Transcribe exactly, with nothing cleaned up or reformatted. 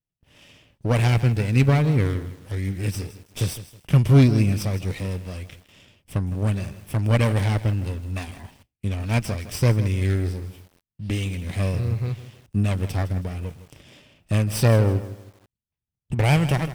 what happened to anybody, or are you? Is it just completely inside your head, like from when it, from whatever happened to now? You know, and that's like seventy years of being in your head, mm-hmm. never talking about it. And so, but I haven't talked